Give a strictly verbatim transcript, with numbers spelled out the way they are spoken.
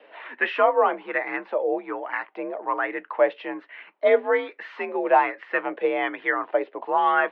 The show where I'm here to answer all your acting-related questions every single day at seven p.m. here on Facebook Live,